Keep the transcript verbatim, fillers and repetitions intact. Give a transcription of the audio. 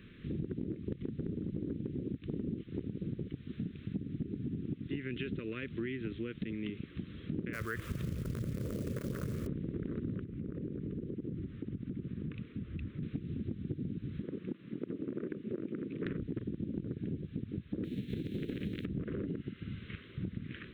Even just a light breeze is lifting the fabric.